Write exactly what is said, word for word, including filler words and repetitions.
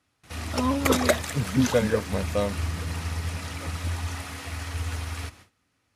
Oh my god. I'm trying to go for my thumb.